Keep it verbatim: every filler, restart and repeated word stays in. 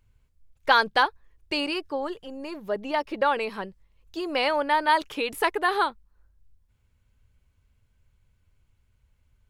ਕਾਂਤਾ, ਤੇਰੇ ਕੋਲ ਇੰਨੇ ਵਧੀਆ ਖਿਡੌਣੇ ਹਨ। ਕੀ ਮੈਂ ਉਨ੍ਹਾਂ ਨਾਲ ਖੇਡ ਸਕਦਾ ਹਾਂ?